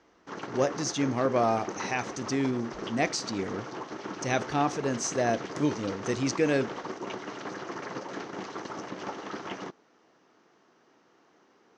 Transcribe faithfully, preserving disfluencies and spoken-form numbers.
what does Jim Harbaugh have to do next year to have confidence that, you know, that he's going to